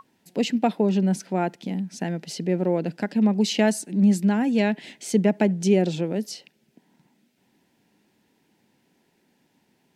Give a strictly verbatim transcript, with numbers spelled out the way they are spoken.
очень похожи на схватки сами по себе в родах. Как я могу сейчас, не зная, себя поддерживать?